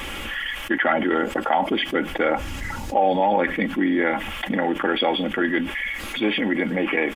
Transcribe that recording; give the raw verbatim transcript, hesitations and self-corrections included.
you're trying to uh, accomplish. But uh, all in all, I think we, uh, you know, we put ourselves in a pretty good position. We didn't make a